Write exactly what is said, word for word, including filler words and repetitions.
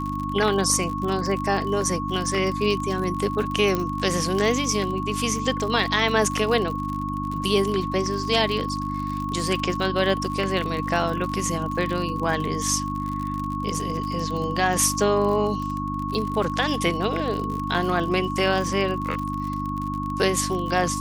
No, no sé, no sé, ca- no sé, no sé definitivamente porque pues es una decisión muy difícil de tomar. Además que bueno, diez mil pesos diarios, yo sé que es más barato que hacer mercado, lo que sea, pero igual es, es, es- es un gasto importante, ¿no? Anualmente va a ser pues un gasto